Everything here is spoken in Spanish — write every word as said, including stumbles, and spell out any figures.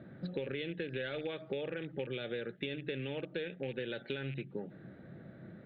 Las corrientes de agua corren por la vertiente norte o del Atlántico.